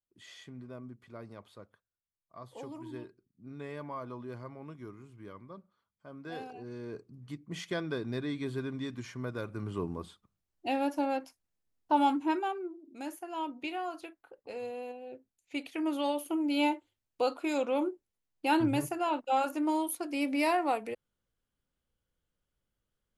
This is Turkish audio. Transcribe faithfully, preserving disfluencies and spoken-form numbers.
Şimdiden bir plan yapsak. Az çok Olur mu? bize neye mal oluyor, hem onu görürüz bir yandan. Hem de Evet, e, gitmişken de nereyi gezelim diye düşünme derdimiz olmaz. evet, evet. Tamam, hemen mesela birazcık e, fikrimiz olsun diye bakıyorum. Hı Yani hı. mesela Gazi Mausa diye bir yer var.